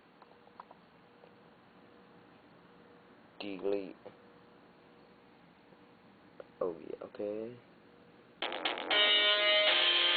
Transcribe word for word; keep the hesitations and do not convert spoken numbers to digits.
delete. Oh yeah, okay.